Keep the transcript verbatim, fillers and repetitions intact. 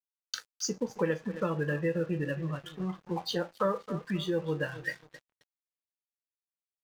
C'est pourquoi la plupart de la verrerie de laboratoire contient un ou plusieurs rodages.